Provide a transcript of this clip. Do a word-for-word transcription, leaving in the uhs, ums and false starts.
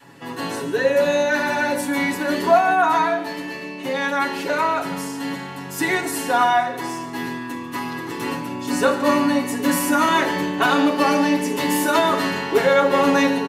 So let's raise the bar and our cups to the stars. She's up all night to the sun, I'm up all night to get some. We're up all night.